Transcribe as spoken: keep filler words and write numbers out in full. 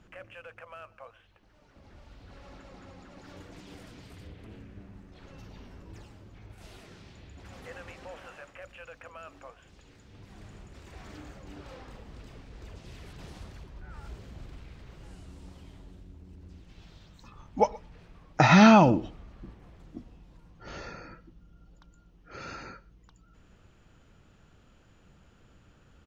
Capture the command post. Enemy forces have captured a command post. What? How?